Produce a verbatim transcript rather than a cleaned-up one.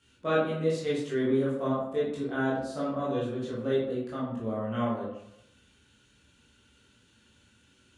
But in this history we have thought fit to add some others which have lately come to our knowledge.